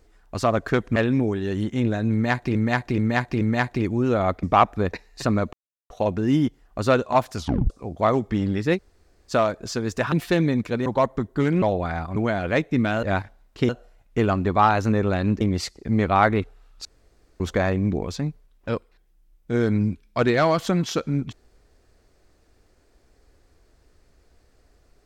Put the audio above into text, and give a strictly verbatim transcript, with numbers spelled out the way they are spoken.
og så er der købt malmolie i en eller anden mærkelig, mærkelig, mærkelig, mærkelig udørken Zimbabwe, som er proppet i, og så er det ofte røvbilligt, ikke? Så, så hvis det har en fem ingredienser, du godt begynde over er, og nu er rigtig mad, ja, kæd, eller om det bare er sådan et eller andet engelsk mirakel, du skal have indenbords, ikke? Jo. Øhm, og det er jo også sådan, sådan